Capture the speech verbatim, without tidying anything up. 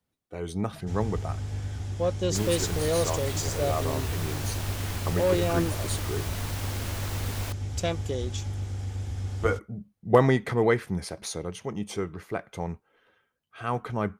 There's nothing wrong with that. What this basically illustrates is that the O E M temp gauge. But when we come away from this episode, I just want you to reflect on how can I